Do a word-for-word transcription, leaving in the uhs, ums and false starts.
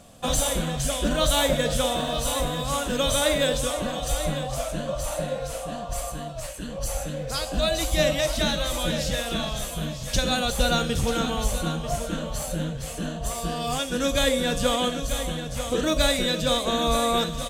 رقیه جان رقیه جان من کلی گریه کردم آن شعرها که برات دارم میخونم رقیه جان رقیه جان